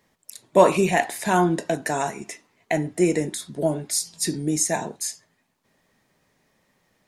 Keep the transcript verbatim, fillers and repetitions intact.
But he had found a guide and didn't want to miss out.